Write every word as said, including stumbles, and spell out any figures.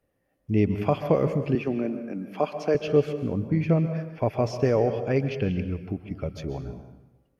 Neben Fachveröffentlichungen in Fachzeitschriften und Büchern verfasste er auch eigenständige Publikationen.